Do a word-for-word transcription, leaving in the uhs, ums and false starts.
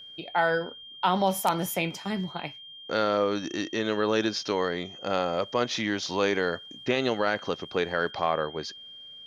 are almost on the same timeline. Uh, in a related story, uh, a bunch of years later, Daniel Radcliffe, who played Harry Potter, was